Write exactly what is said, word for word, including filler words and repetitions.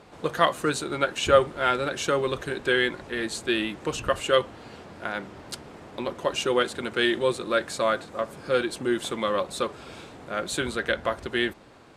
Look out for us at the next show. Uh, the next show we're looking at doing is the Bushcraft show. Um, I'm not quite sure where it's going to be. It was at Lakeside. I've heard it's moved somewhere else. So uh, as soon as I get back to being